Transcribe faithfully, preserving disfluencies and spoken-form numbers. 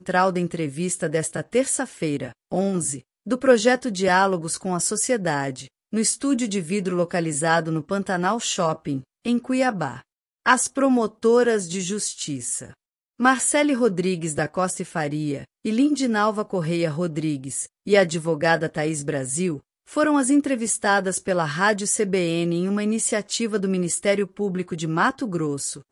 central da entrevista desta terça-feira, onze, do projeto Diálogos com a Sociedade, no estúdio de vidro localizado no Pantanal Shopping, em Cuiabá. As promotoras de justiça Marcele Rodrigues da Costa e Faria e Lindinalva Correia Rodrigues e a advogada Thaís Brasil foram as entrevistadas pela Rádio C B N em uma iniciativa do Ministério Público de Mato Grosso,